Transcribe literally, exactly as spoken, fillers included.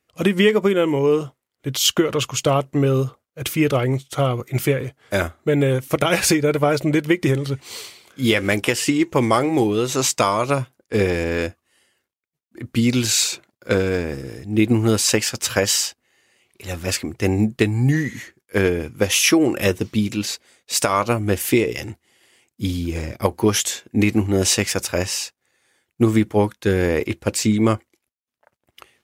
Og det virker på en eller anden måde lidt skørt at skulle starte med, at fire drenge tager en ferie. Ja. Men øh, for dig at se, der er det faktisk en lidt vigtig hændelse. Ja, man kan sige på mange måder, så starter øh, Beatles øh, nitten seksogtres, eller hvad skal man, den, den nye øh, version af The Beatles starter med ferien i øh, august nitten seksogtres. Nu har vi brugt øh, et par timer